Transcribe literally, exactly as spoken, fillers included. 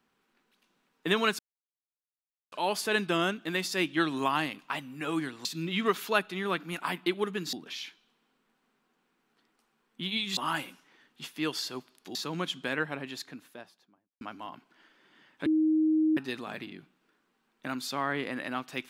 And then when it's all said and done, and they say, you're lying. I know you're lying. You reflect, and you're like, man, I, it would have been foolish. You, you just lying. You feel so so much better had I just confessed to my, my mom. I did lie to you, and I'm sorry, and, and I'll take